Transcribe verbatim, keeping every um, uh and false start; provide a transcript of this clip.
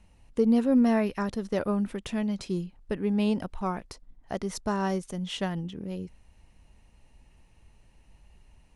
They never marry out of their own fraternity, but remain apart, a despised and shunned race.